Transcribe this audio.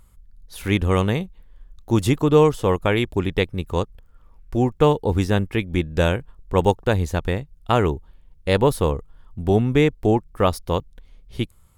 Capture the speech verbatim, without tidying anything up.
শ্ৰীধৰণে কোঝিকোডৰ চৰকাৰী পলিটেকনিকত পূৰ্ত অভিযান্ত্ৰিক বিদ্যাৰ প্ৰবক্তা হিচাপে আৰু এবছৰ বোম্বে প'ৰ্ট ট্ৰাষ্টত শিক্ষা